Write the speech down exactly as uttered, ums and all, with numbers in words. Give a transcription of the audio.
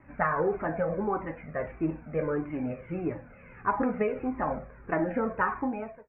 tá? Ou fazer alguma outra atividade que demande energia, aproveita então para no jantar comer essa